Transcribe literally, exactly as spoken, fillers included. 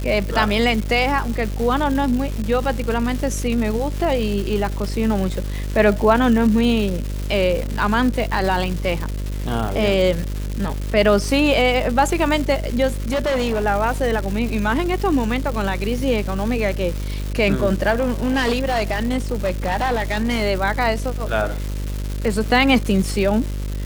Que claro. También lentejas, aunque el cubano no es muy... Yo particularmente sí me gusta y, y las cocino mucho, pero el cubano no es muy eh, amante a la lenteja. Ah, eh, no, pero sí, eh, básicamente yo, yo te digo, la base de la comida, y más en estos momentos con la crisis económica que, que mm. encontrar un, una libra de carne súper cara, la carne de vaca, eso, claro. eso está en extinción.